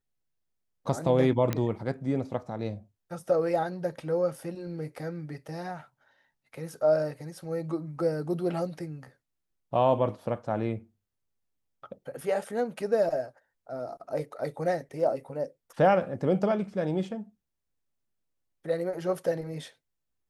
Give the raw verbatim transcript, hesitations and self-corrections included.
كاستاوي عندك برضو الحاجات دي انا اتفرجت عليها. كاستاوي، عندك اللي هو فيلم كان بتاع، كان اسمه آه كان اسمه ايه، جود ويل هانتنج. اه برضو اتفرجت عليه. في افلام كده، آه أيق- ايقونات، هي ايقونات. فعلا. انت انت بقى ليك في الانيميشن؟ في الانيميشن، شفت انيميشن.